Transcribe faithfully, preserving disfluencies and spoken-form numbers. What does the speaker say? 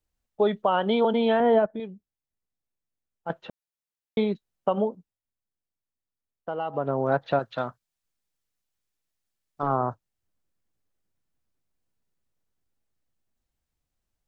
कोई पानी वानी है या फिर अच्छा समुद्र तालाब बना हुआ है, अच्छा अच्छा। हाँ